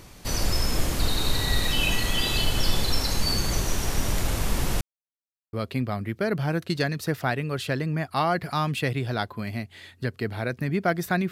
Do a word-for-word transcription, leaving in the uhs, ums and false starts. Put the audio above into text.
working boundary पर भारत की जानिब से फायरिंग और शेलिंग में आठ आम शहरी हलाक हुए हैं, जबकि भारत ने भी पाकिस्तानी